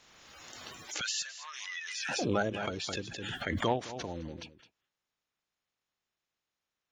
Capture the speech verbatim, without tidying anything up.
For several years, Ladd hosted a golf tournament.